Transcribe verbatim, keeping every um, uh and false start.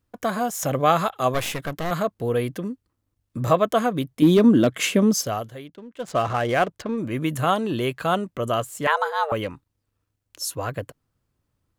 अतः सर्वाः आवश्यकताः पूरयितुं, भवतः वित्तीयं लक्ष्यं साधयितुं च साहाय्यार्थं विविधान् लेखान् प्रदास्यामः वयम्। स्वागतम्।